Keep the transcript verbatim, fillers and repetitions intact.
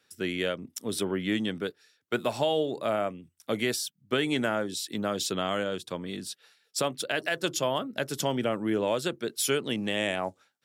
The um, was a reunion, but but the whole, um, I guess, being in those in those scenarios, Tommy, is some at, at the time. At the time, you don't realise it, but certainly now,